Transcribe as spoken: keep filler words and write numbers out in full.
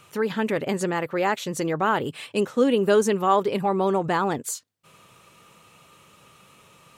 three hundred enzymatic reactions in your body, including those involved in hormonal balance.